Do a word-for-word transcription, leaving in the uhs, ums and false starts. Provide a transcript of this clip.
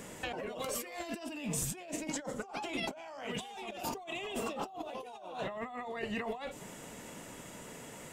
Santa doesn't exist. It's your fucking parents. Oh, you destroyed innocence. Oh my God. No, no, no. Wait. You know what?